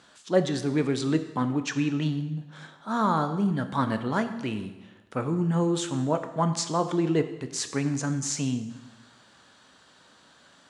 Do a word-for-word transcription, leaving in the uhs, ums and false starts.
Fledges the river's lip on which we lean. Ah, lean upon it lightly, for who knows from what once lovely lip it springs unseen.